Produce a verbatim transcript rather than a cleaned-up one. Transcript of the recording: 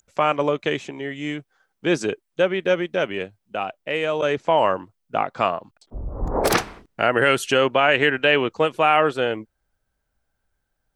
Find a location near you. Visit w w w dot a l a farm dot com. I'm your host, Joe Byatt, here today with Clint Flowers and